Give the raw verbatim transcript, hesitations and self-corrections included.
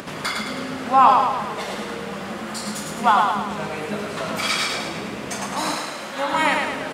哇哇！因为